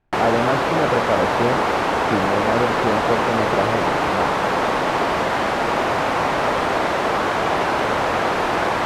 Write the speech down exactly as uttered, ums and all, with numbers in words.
Además, como preparación, filmó una versión cortometraje animada.